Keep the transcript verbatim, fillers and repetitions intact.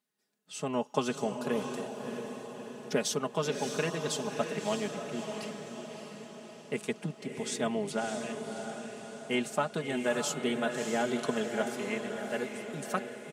sono cose concrete, cioè sono cose concrete che sono patrimonio di tutti e che tutti possiamo usare. E il fatto di andare su dei materiali come il grafene, andare, il fatto